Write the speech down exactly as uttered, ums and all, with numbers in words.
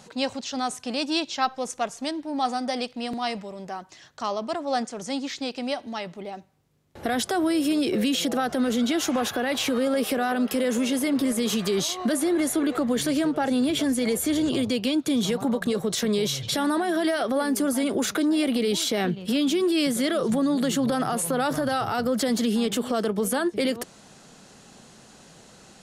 Не худшынас келеди чаплы спортсмен булмазанда лекме май бурунда. Калабыр волонтерзен ешнекеме май буле. Рашта ойген вещи дватым жінже Шубашкара чывейлы херарым кере жужезем келзе жидеш. Бізем республика бұшлығым парнине шынзелесі жын ирдеген тенже кубыкне худшынеш. Шағнамай ғалі волонтерзен ушкынне ергелеші. Енжен деезер вунулды жылдан аслырақтада ағыл жанжыргіне чухладыр бұлзан электр